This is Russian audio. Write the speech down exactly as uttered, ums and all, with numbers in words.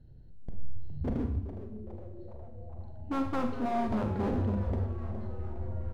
Я хотела работу.